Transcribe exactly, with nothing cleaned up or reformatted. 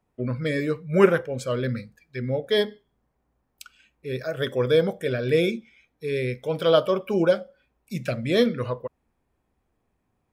unos medios muy responsablemente. De modo que eh, recordemos que la ley eh, contra la tortura y también los acuerdos